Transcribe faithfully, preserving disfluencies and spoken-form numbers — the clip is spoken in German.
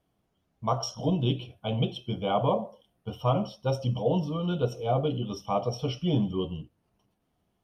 Max Grundig, ein Mitbewerber, befand, dass die Braun-Söhne das Erbe ihres Vaters verspielen würden.